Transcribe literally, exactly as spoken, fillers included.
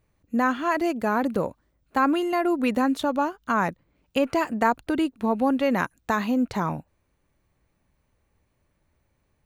ᱱᱟᱦᱟᱜ ᱨᱮ ᱜᱟᱲ ᱫᱚ ᱛᱟᱢᱤᱞᱱᱟᱲᱩ ᱵᱤᱫᱷᱟᱱᱥᱚᱵᱷᱟ ᱟᱨ ᱮᱴᱟᱜ ᱫᱟᱯᱛᱚᱨᱤᱠ ᱵᱷᱚᱵᱚᱱ ᱨᱮᱱᱟᱜ ᱛᱟᱦᱮᱱ ᱴᱷᱟᱣ ᱾